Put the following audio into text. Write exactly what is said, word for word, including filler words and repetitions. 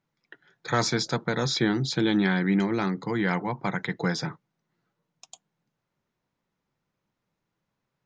Tras esta operación se le añade vino blanco y agua para que cueza.